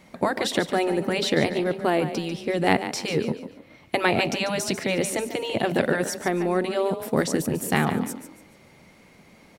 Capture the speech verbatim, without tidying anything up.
orchestra playing in the glacier, and he replied, "Do you hear that too?" And my idea was to create a symphony of the Earth's primordial forces and sounds.